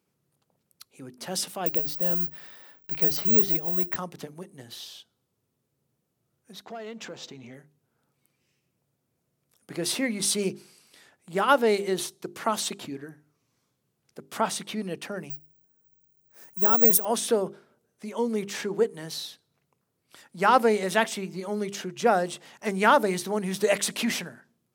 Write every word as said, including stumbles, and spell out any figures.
He would testify against them because he is the only competent witness. It's quite interesting here. Because here you see, Yahweh is the prosecutor, the prosecuting attorney. Yahweh is also the only true witness. Yahweh is actually the only true judge, and Yahweh is the one who's the executioner.